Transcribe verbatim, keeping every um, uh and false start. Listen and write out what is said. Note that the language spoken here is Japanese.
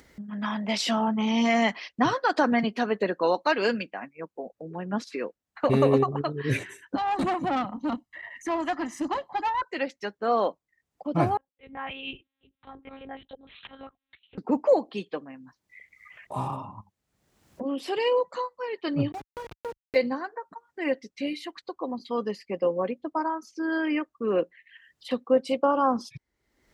なんでしょうね。何のために食べてるか分かる？みたいによく思いますよ。へえ。そうそうそう。そう、だからすごいこだわってる人と、こはい。だわってない一般的な人の差がすごく大きいと思います。ああ。うん、それを考えると日本ってなんだかんだ言って定食とかもそうですけど、割とバランスよく、食事バランス